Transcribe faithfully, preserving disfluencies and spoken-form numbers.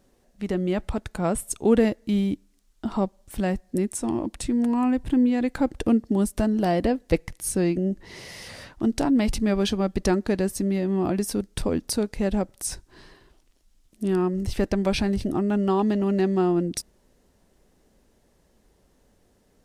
wieder mehr Podcasts oder ich habe vielleicht nicht so eine optimale Premiere gehabt und muss dann leider wegzeugen. Und dann möchte ich mir aber schon mal bedanken, dass ihr mir immer alle so toll zugehört habt. Ja, ich werde dann wahrscheinlich einen anderen Namen noch nehmen und